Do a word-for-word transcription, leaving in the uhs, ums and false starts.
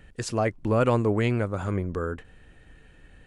It's like blood on the wing of a hummingbird.